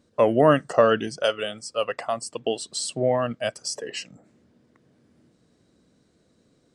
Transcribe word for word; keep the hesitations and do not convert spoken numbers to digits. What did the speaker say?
A warrant card is evidence of a constable's sworn attestation.